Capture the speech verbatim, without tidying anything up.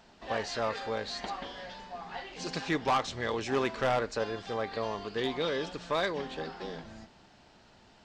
by Southwest. Just a few blocks from here. It was really crowded, so I didn't feel like going. But there you go. There's the fireworks right there.